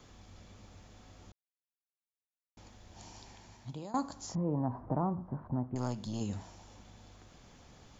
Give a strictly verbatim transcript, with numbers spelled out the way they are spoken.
Реакция иностранцев на Пелагею.